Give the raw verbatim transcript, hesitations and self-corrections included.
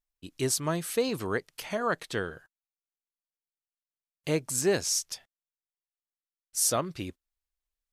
He is my favorite character. Exist. Some people